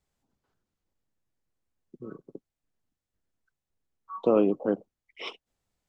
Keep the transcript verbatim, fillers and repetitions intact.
طيب حلو.